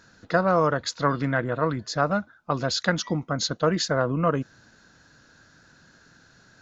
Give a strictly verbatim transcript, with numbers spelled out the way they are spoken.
Per cada hora extraordinària realitzada, el descans compensatori serà d'una hora i